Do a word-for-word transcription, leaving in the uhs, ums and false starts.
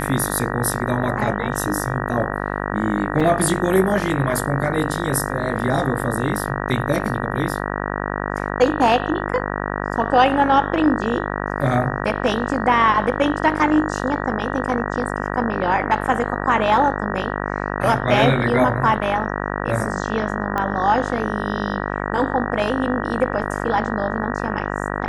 difícil você conseguir dar uma cadência assim e tal. E com lápis de cor eu imagino, mas com canetinhas é viável fazer isso? Tem técnica para isso? Tem técnica, só que eu ainda não aprendi. Uhum. Depende da, depende da canetinha também. Tem canetinhas que fica melhor. Dá pra fazer com aquarela também. Eu ah, até vi legal, uma aquarela né? esses uhum. dias numa loja e não comprei. E, e depois fui lá de novo e não tinha mais.